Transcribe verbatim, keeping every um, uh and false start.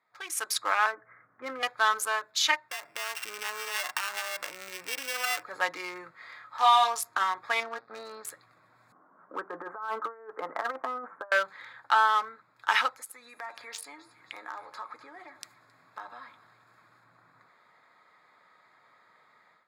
please subscribe. Give me a thumbs up. Check that bell so you know that I have a new video up, because I do hauls, um, playing with me's with the design group and everything. So um, I hope to see you back here soon, and I will talk with you later. Bye-bye.